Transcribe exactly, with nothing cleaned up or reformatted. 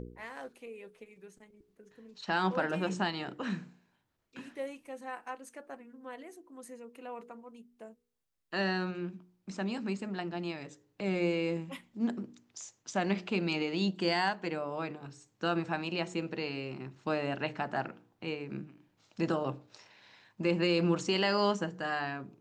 Ah, ok, ok, dos añitos con él. Ya vamos para los dos Oye, años. ¿y te dedicas a, a rescatar animales o cómo es eso? Qué labor tan bonita. Em, mis amigos me dicen Blancanieves. Eh, no- s- o sea, no es que me dedique a, pero bueno, s- toda mi familia siempre fue de rescatar em, de todo. Desde murciélagos hasta